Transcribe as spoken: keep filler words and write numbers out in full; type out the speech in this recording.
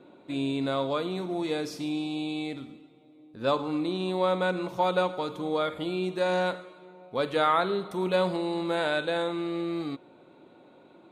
غير يسير ذرني ومن خلقت وحيدا وجعلت له مالا